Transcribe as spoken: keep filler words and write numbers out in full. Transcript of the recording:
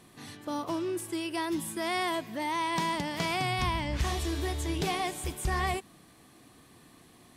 vor uns die ganze Welt. Halte bitte jetzt die Zeit.